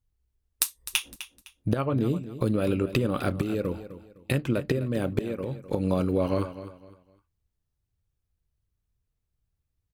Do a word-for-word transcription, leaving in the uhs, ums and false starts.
Dako ni onywalo lutino abiro, ento latin me abiro ongol woko.